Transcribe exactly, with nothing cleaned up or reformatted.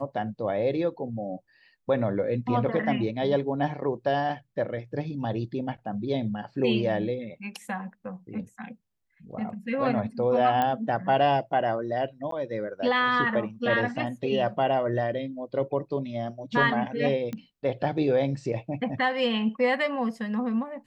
¿no? Tanto aéreo como, bueno, lo, Como entiendo que también hay terrestre. algunas rutas terrestres y marítimas también, más Sí, fluviales. exacto, Sí, exacto. wow. Entonces, Bueno, bueno, son esto cosas da, da bonitas. para, para hablar, ¿no? De verdad que es súper Claro, claro que interesante y da sí. para hablar en otra oportunidad mucho más Vale, de, de estas vivivencias. está bien, cuídate mucho y nos vemos después.